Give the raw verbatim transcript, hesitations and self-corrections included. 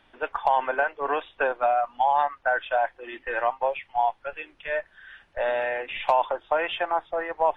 کاملا درسته و ما هم در شهرداری تهران باش موافقیم که شاخص‌های شناسایی بافت